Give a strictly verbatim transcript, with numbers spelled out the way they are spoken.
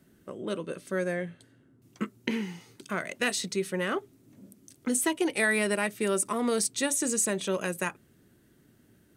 a little bit further. All right, that should do for now. The second area that I feel is almost just as essential as that